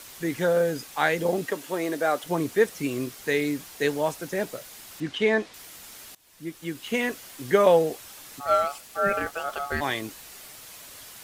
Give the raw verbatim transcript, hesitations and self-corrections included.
because I don't complain about twenty fifteen. They they lost to Tampa. You can't you you can't go uh, further behind